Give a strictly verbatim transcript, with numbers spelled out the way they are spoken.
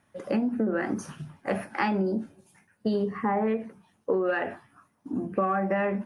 influence, if any, he held over bordered